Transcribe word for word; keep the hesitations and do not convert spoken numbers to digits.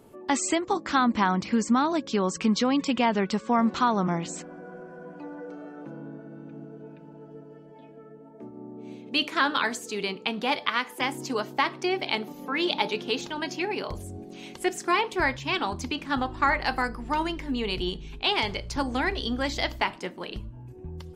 A simple compound whose molecules can join together to form polymers. Become our student and get access to effective and free educational materials. Subscribe to our channel to become a part of our growing community and to learn English effectively.